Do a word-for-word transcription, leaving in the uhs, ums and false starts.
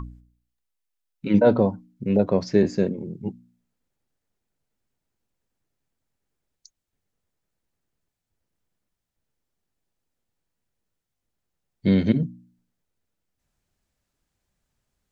D'accord, d'accord, c'est, c'est... Mhm.